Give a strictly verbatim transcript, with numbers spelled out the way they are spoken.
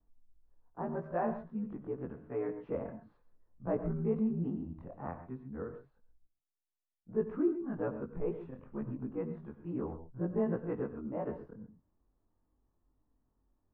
I must ask you to give it a fair chance by permitting me to act as nurse. The treatment of the patient when he begins to feel the benefit of the medicine